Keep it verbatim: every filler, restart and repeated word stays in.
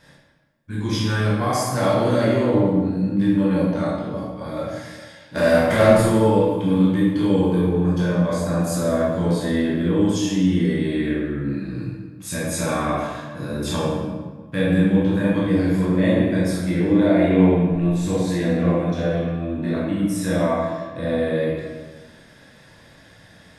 Per cucinare la pasta, ora io mm, ne- non ne ho tanto, va. Eh, a pranzo, come ti ho detto, devo mangiare abbastanza cose veloci e mm, senza, eh, diciamo, perdere molto tempo dietro ai fornelli. Penso che ora io non so se andrò a mangiare un- della pizza. eh,